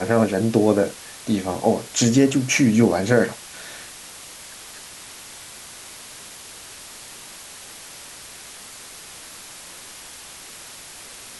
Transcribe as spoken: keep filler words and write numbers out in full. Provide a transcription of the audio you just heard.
晚上人多的地方哦，直接就去就完事儿了。